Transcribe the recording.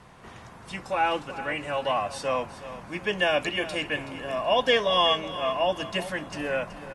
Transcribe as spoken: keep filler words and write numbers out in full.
A few clouds, but the rain held off. So we've been uh, videotaping uh, all day long, uh, all the different uh,